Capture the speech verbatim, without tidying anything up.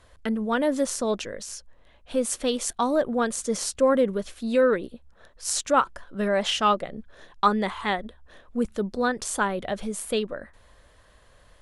And one of the soldiers, his face all at once distorted with fury, struck Vereshchagin on the head with the blunt side of his saber.